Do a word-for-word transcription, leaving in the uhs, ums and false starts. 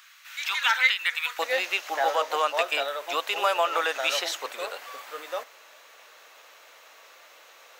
প্রতিনিধির পূর্ব বর্ধমান থেকে জ্যোতির্ময় মণ্ডলের বিশেষ প্রতিবেদন।